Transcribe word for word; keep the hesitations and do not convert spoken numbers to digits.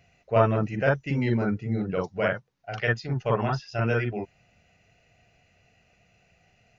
Quan l'entitat tingui i mantingui un lloc web, aquests informes s'han de divulgar.